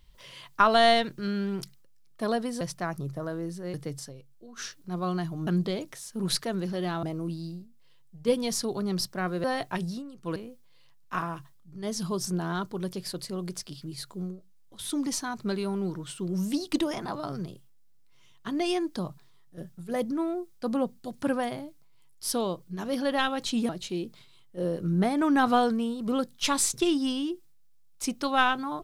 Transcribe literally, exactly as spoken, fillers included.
Ale mm, televize, státní televize, politici už na Navalného index ruském vyhledávání jmenují, denně jsou o něm zprávy a jiní politici a dnes ho zná podle těch sociologických výzkumů osmdesát milionů Rusů. Ví, kdo je Navalný. A nejen to. V lednu to bylo poprvé, co na vyhledávači jmeno Navalný bylo častěji citováno